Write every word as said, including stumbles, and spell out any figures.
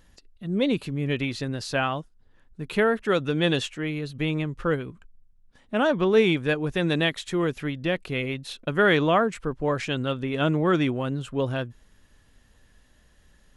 In many communities in the South, the character of the ministry is being improved. And I believe that within the next two or three decades, a very large proportion of the unworthy ones will have